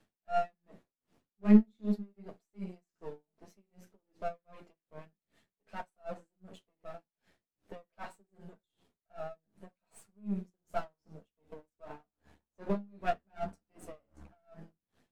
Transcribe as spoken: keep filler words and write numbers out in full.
um, when she was moving up to senior school, the senior school is very, very different. The class sizes are much bigger. The classes are much, um, the classrooms themselves are much bigger as well. So when we went round to visit, um,